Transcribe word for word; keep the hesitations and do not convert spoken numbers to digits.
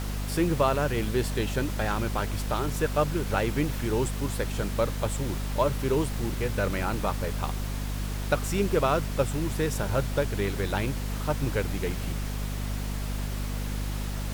سنگھوالہ railway station قیام پاکستان سے قبل رائیونڈ فیروزپور سیکشن پر قصور اور فیروزپور کے درمیان واقع تھا۔ تقسیم کے بعد قصور سے سرحد تک ریلوے لائن ختم کر دی گئی تھی۔